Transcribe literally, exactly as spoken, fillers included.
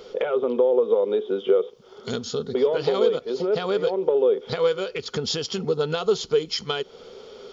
thousand dollars on this is just absolutely beyond but however, belief, isn't it? However, beyond belief. However, it's consistent with another speech made